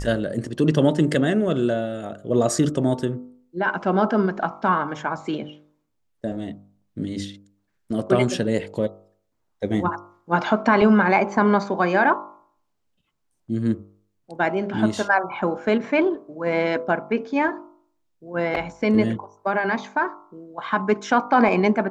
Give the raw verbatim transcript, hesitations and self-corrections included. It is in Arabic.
سهلة. انت بتقولي طماطم كمان ولا ولا عصير طماطم؟ لا، طماطم متقطعة مش عصير. تمام ماشي. كل نقطعهم ده. شرايح كويس. تمام. وه- وهتحط عليهم معلقة سمنة صغيرة. مهم. وبعدين تحط ماشي. ملح وفلفل وباربيكيا وسنة تمام. كزبرة ناشفة وحبة شطة، لأن أنت